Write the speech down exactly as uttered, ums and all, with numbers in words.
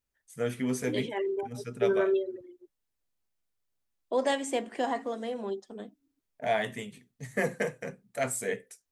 Senão acho que você é bem Deixaram crítico no seu na trabalho. minha mesa. Ou deve ser porque eu reclamei muito, né? Ah, entendi. Tá certo.